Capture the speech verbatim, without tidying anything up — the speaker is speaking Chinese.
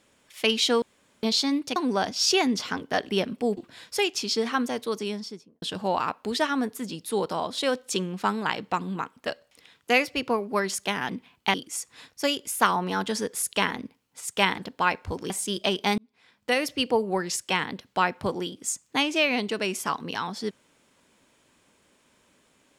facial recognition 用了现场的脸部，所以其实他们在做这件事情的时候啊，不是他们自己做的哦，是由警方来帮忙的。Those people were scanned as， 所以扫描就是 scanned scanned by police C A N。 Those people were scanned by police， 那一些人就被扫描是